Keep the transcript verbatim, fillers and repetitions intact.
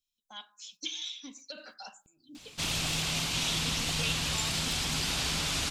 tá? Eu gosto de